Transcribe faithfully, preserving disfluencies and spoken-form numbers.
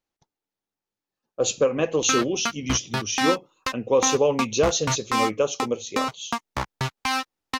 Es permet el seu ús i distribució en qualsevol mitjà sense finalitats comercials.